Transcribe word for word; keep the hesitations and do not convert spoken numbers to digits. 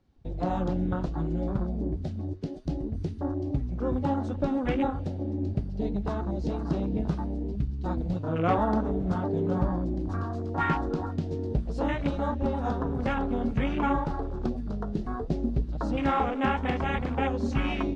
Aaron, my I know. Grooving down Superior, taking time for Saint Xavier, talking with the Lord and knocking on. Send me no pillows I can dream on. I've seen all the nightmares I can never see.